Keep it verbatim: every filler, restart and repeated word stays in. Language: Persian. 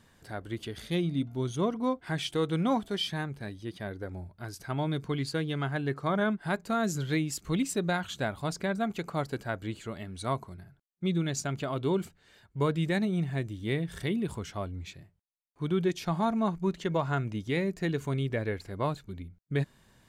تبریک خیلی بزرگ و هشتاد و نه تا شمع تهیه کردم و از تمام پلیسای محل کارم حتی از رئیس پلیس بخش درخواست کردم که کارت تبریک رو امضا کنن. میدونستم که آدولف با دیدن این هدیه خیلی خوشحال میشه. حدود چهار ماه بود که با همدیگه تلفنی در ارتباط بودیم. به